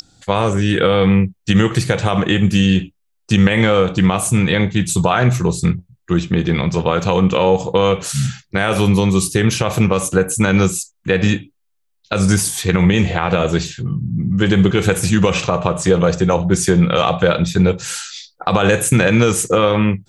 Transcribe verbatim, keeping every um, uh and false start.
quasi ähm, die Möglichkeit haben, eben die, die Menge, die Massen irgendwie zu beeinflussen durch Medien und so weiter. Und auch, äh, naja, so, so ein System schaffen, was letzten Endes, ja, die, also dieses Phänomen Herde, also ich will den Begriff jetzt nicht überstrapazieren, weil ich den auch ein bisschen äh, abwertend finde. Aber letzten Endes, ähm,